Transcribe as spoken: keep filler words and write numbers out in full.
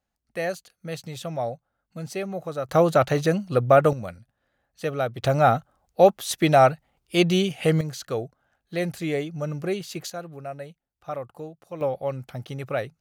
test मैचनि समाव मोनसे मख'जाथाव जाथायजों लोब्बा दंमोन, जेब्ला बिथाङा अफ-स्पिनार एडी हेमिंग्सखौ लेनथ्रियै मोनब्रै सिक्सार बुनानै भारतखौ फल'-अन थांखिनिफ्राय